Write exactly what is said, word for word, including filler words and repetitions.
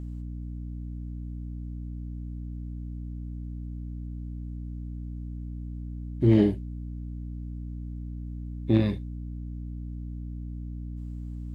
امم. امم.